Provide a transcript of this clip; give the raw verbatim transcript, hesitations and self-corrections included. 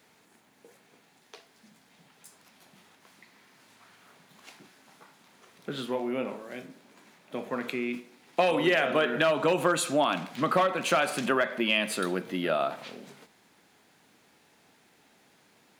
This is what we went over, right? Don't fornicate. Oh, yeah, but no, go verse one. MacArthur tries to direct the answer with the... Uh,